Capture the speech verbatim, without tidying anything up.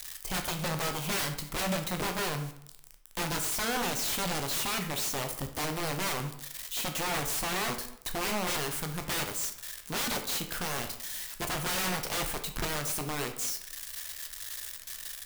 taking him by the hand to bring him to her room. And as soon as she had assured herself that they were alone, she drew a soiled, torn letter from her bodice. "Read it," she cried, with a violent effort to pronounce the words.